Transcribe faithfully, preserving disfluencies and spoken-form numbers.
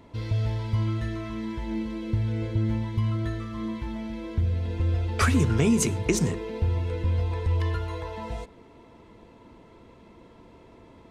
Pretty amazing, isn't it?